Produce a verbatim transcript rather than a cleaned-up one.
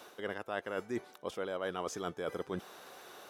ගැන කතා කරද්දී ඔස්ට්‍රේලියාවයි නවසීලන්තය අතර පුංචි